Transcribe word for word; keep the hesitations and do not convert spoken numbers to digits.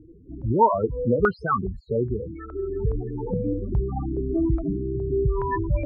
Yours never sounded so good.